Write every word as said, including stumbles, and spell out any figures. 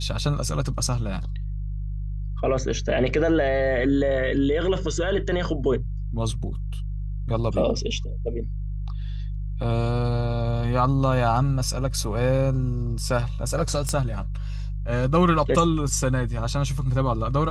مش عشان الاسئله تبقى سهله يعني. خلاص قشطه، يعني كده اللي, اللي اللي يغلط في سؤال التاني ياخد بوينت. مظبوط، يلا بينا. خلاص قشطه، يلا بينا. آه يلا يا عم اسالك سؤال سهل، اسالك سؤال سهل يا عم. آه دوري الابطال السنه دي عشان اشوفك متابع ولا لا. دوري